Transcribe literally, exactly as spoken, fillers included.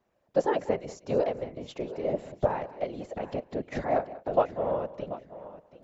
to some extent it's still administrative, but at least I get to try out a lot more things